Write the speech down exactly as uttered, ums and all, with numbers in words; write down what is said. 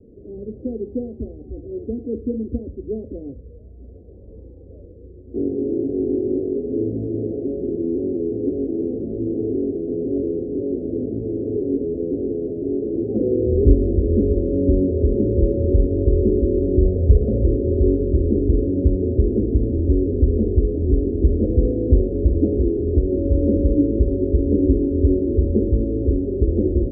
Uh, this is called the drop-off. And don't go swimming past the drop-off.